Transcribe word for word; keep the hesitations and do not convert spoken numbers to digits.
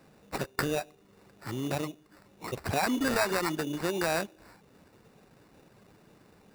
చక్కగా అందరం ఒక ఫ్యామిలీ లాగా అంటే నిజంగా